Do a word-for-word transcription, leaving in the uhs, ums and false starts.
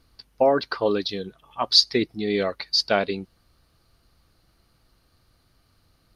Bard College in upstate New York, studying